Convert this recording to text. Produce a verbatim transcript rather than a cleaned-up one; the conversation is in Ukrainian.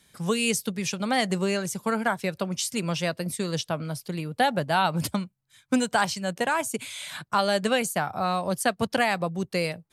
виступів, щоб на мене дивилися, хореографія в тому числі, може я танцюю лише там на столі у тебе, да, або там у Наташі на терасі, але дивися, оце потреба бути